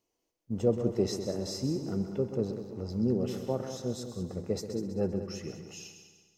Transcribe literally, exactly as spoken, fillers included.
Jo proteste ací amb totes les meues forces contra aquestes deduccions.